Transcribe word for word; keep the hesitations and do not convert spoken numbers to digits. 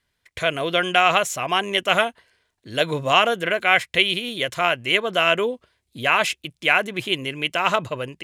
काष्ठनौदण्डाः सामान्यतः लघुभारदृढकाष्ठैः यथा देवदारु, याश् इत्यादिभिः निर्मिताः भवन्ति।